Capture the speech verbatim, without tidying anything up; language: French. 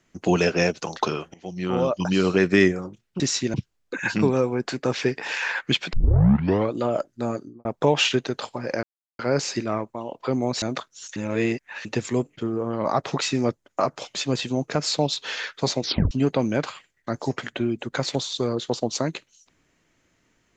pour les rêves, donc euh, vaut mieux, Ouais, vaut mieux rêver, hein. si, si, là. Mhm. Ouais, ouais, tout à fait. Mais je peux te dire, la, la, la Porsche G T trois R S, il a vraiment cylindre. Il développe euh, approxima- approximativement quatre cent soixante newton mètres, un couple de, de quatre cent soixante-cinq.